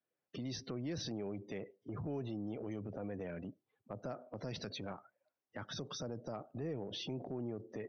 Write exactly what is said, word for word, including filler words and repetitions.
キリストイエスにおいて異邦人に及ぶためであり、また私たちが約束された霊を信仰によって